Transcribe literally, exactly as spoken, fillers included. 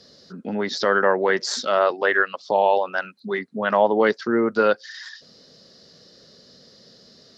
when we started our weights uh, later in the fall, and then we went all the way through the